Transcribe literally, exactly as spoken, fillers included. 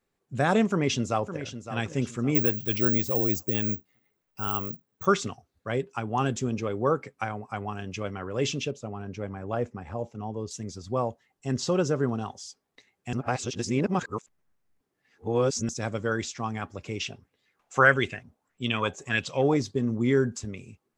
that information's out information's there. Out, and I think for me, the, the journey's always been um, personal, right? I wanted to enjoy work. I, I want to enjoy my relationships. I want to enjoy my life, my health, and all those things as well. And so does everyone else. And I was to have a very strong application for everything, you know, it's, and it's always been weird to me